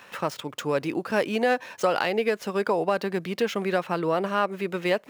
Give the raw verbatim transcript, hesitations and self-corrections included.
Infrastruktur. Die Ukraine soll einige zurückeroberte Gebiete schon wieder verloren haben. Wie bewerten